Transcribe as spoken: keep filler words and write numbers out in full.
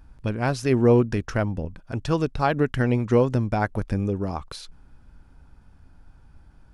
But as they rowed they trembled, until the tide returning drove them back within the rocks.